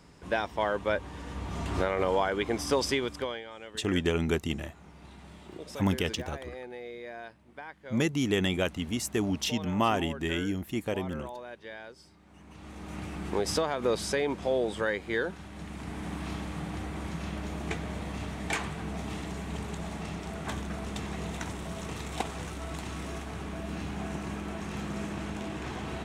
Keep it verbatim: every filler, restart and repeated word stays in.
that far, but I don't know why. We can still see what's going on over celui de lângă tine. Am încheiat citatul. Mediile negativiste ucid mari idei în fiecare minut. We still have those same poles right here.